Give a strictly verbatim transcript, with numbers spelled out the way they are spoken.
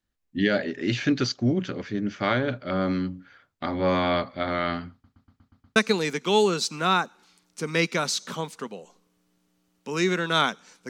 Ja, ich finde das gut, auf jeden Fall. Ähm, aber Secondly, the goal is not to make us comfortable. Believe it or not, the